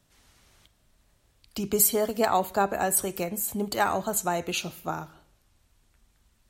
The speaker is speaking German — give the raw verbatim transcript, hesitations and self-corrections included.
Die bisherige Aufgabe als Regens nimmt er auch als Weihbischof wahr.